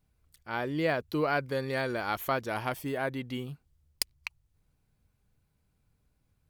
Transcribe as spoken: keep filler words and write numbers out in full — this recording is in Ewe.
Alia to adelia le afadza hafi aɖiɖi.